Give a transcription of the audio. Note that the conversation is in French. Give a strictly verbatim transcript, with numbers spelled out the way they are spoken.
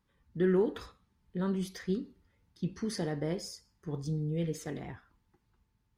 De l'autre, l'industrie, qui pousse à la baisse pour diminuer les salaires.